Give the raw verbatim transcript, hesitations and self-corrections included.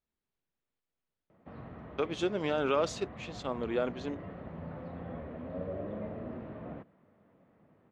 Tabii canım, yani rahatsız etmiş insanları. Yani bizim